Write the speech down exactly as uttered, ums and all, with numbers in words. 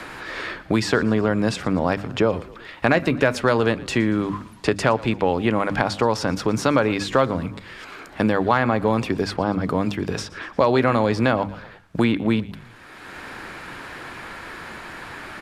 We certainly learn this from the life of Job. And I think that's relevant to to tell people, you know, in a pastoral sense, when somebody is struggling and they're, why am I going through this? Why am I going through this? Well, we don't always know. We we